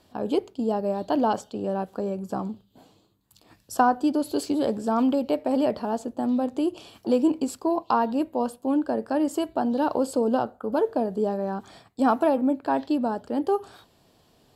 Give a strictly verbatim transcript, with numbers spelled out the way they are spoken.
आयोजित किया गया था लास्ट ईयर आपका ये एग्ज़ाम। साथ ही दोस्तों इसकी जो एग्ज़ाम डेट है पहले अठारह सितंबर थी, लेकिन इसको आगे पोस्टपोन कर कर इसे पंद्रह और सोलह अक्टूबर कर दिया गया। यहाँ पर एडमिट कार्ड की बात करें तो